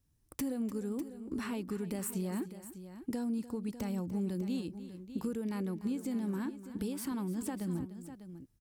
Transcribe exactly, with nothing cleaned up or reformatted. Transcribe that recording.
धोरोमगुरु भाई गुरुदासजिया गावनि कबितायाव बुंदों दि गुरु नानकनि जोनोमा बे सानावनो जादोंमोन।